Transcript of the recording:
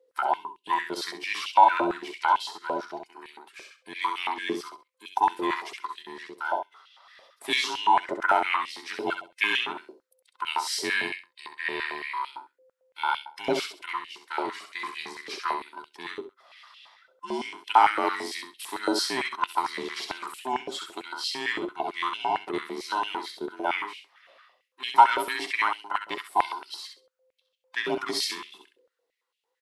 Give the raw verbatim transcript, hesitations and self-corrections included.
Diga-se de história e de participar dos movimentos, e analisa e converte para o digital. Fiz muito para análise de roteiro, para ser posto para indicar os perfis de chave de roteiro. Muita análise financeira para fazer gestão de fluxo financeiro, coordenar previsões e tudo mais. E cada vez criar uma performance. Eu preciso